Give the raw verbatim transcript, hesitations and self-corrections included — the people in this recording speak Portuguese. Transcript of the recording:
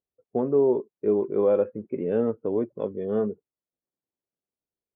Quando eu eu era, assim, criança, oito, nove anos